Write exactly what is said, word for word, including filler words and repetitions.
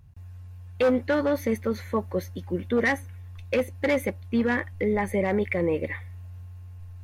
En todos estos focos y culturas es preceptiva la cerámica negra.